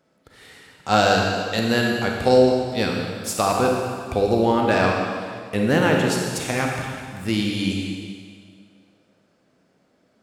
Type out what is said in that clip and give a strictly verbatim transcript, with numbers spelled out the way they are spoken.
Uh, and then I pull, you know, stop it, pull the wand out, and then I just tap the